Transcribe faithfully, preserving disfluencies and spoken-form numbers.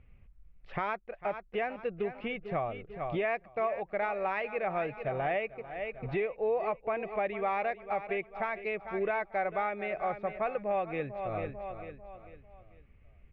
छात्र अत्यंत दुखी छल, किएक तऽ ओकरा लागि रहल छलैक जे ओ अपन परिवारक अपेक्षा के पूरा करबा में असफल भऽ गेल छल।